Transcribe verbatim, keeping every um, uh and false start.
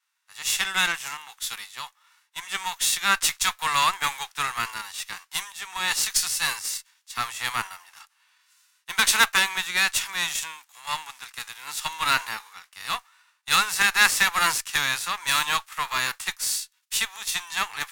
아주 신뢰를 주는 목소리죠. 임진목 씨가 직접 골라온 명곡들을 만나는 시간, 임진모의 식스센스, 잠시 후에 만납니다. 임백천의 백뮤직에 참여해주신 고마운 분들께 드리는 선물 안내하고 갈게요. 연세대 세브란스 케어에서 면역 프로바이오틱스, 피부 진정